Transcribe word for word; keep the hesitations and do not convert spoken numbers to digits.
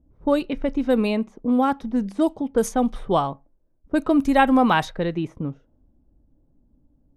Foi, efetivamente, um ato de desocultação pessoal. Foi como tirar uma máscara, disse-nos.